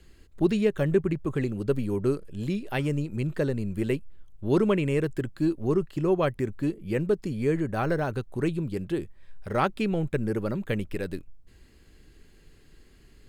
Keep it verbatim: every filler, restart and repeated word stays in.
புதிய கண்டுபிடிப்புகளின் உதவியோடு லி அயனி மின்கலனின் விலை ஒரு மணி நேரத்திற்கு ஒரு கிலோவாட்டிற்கு எண்பத்து ஏழு டாலராகக் குறையும் என்று ராக்கி மவுண்டன் நிறுவனம் கணிக்கிறது.